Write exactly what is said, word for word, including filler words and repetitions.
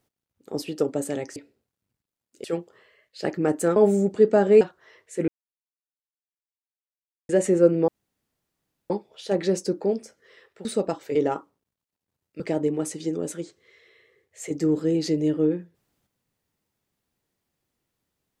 Ensuite, on passe à l'action. Chaque matin, quand vous vous préparez, c'est le assaisonnement. Chaque geste compte pour que ce soit parfait. Et là, regardez-moi ces viennoiseries. C'est doré, généreux.